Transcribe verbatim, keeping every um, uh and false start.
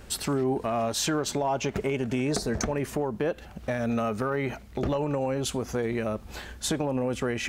through uh, Cirrus Logic A to Ds. They're twenty-four bit and uh, very low noise with a uh, signal to noise ratio